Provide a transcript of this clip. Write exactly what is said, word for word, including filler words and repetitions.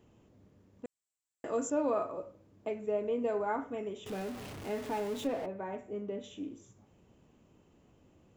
also will examine the wealth management and financial advice industries